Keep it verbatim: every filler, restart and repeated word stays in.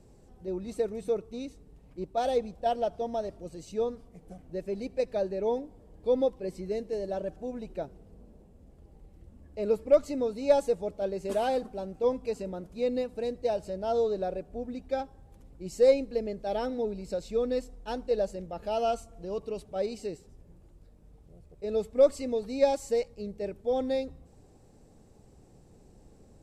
de Ulises Ruiz Ortiz y para evitar la toma de posesión de Felipe Calderón como presidente de la República. En los próximos días se fortalecerá el plantón que se mantiene frente al Senado de la República y se implementarán movilizaciones ante las embajadas de otros países. En los próximos días se interponen